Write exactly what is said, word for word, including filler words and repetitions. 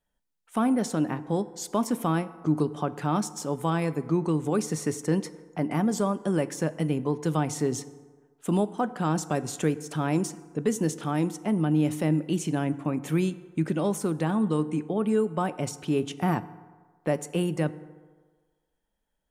Find us on Apple, Spotify, Google Podcasts, or via the Google Voice Assistant and Amazon Alexa-enabled devices. For more podcasts by The Straits Times, The Business Times, and Money F M eighty-nine point three, you can also download the Audio by S P H app. That's A W.